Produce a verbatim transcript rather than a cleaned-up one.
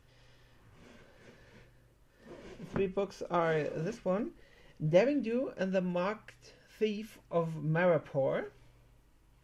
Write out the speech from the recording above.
Three books are this one, Daring Do and the Marked Thief of Marapore.